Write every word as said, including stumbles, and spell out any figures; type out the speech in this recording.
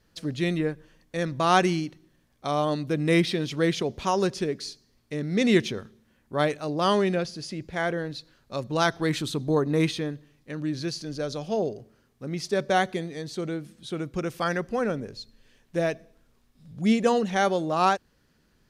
Virginia embodied um, the nation's racial politics in miniature, right? Allowing us to see patterns of black racial subordination and resistance as a whole. Let me step back and, and sort of sort of put a finer point on this, that we don't have a lot